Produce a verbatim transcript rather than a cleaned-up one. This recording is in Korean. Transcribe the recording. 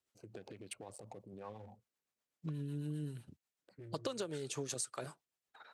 그때 되게 좋았었거든요. 음. 그 어떤 점이 좋으셨을까요?